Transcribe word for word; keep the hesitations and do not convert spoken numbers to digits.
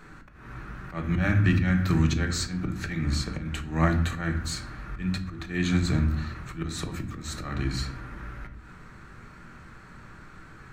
But man began to reject simple things and to write tracts, interpretations and philosophical studies.